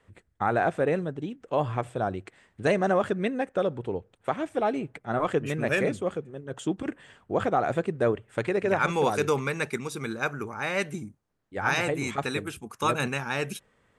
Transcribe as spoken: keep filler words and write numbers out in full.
على قفا ريال مدريد، اه هحفل عليك. زي ما انا واخد منك ثلاث بطولات فهحفل عليك، انا واخد مش منك كاس، مهم. واخد منك سوبر، واخد على قفاك الدوري، فكده يا كده عم هحفل واخدهم عليك. منك الموسم اللي قبله عادي. يا عم حلو، عادي، انت ليه حفل. مش يا مقتنع ان ابني، هي عادي؟